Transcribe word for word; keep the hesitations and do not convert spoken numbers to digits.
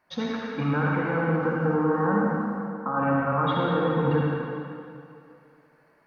Txek indarkeria pentsatzen duenean, haren grabazioa ere pentsatzen.